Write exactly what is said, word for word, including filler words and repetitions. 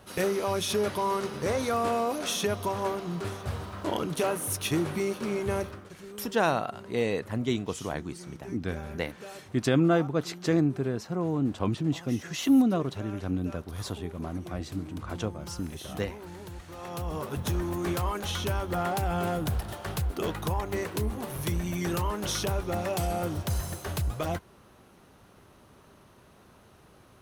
ای عاشقان ای عاشقان آن کس که بیند 투자의 단계인 것으로 알고 있습니다. 네. 네. 이 잼라이브가 직장인들의 새로운 점심시간 휴식 문학으로 자리를 잡는다고 해서 저희가 많은 관심을 좀 가져봤습니다. 네.